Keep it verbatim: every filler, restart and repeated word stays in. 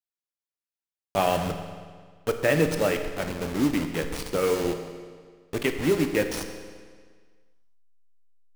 Um, but then it's like, I mean, the movie gets so, like it really gets